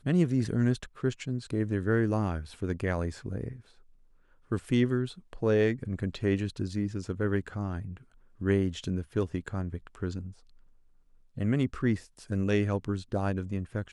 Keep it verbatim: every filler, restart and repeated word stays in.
Many of these earnest Christians gave their very lives for the galley slaves. For fevers, plague, and contagious diseases of every kind raged in the filthy convict prisons, and many priests and lay helpers died of the infection.